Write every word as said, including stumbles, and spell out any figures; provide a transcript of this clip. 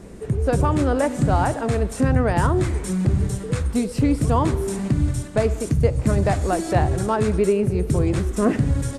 So if I'm on the left side, I'm going to turn around, do two stomps, basic step coming back like that. And it might be a bit easier for you this time.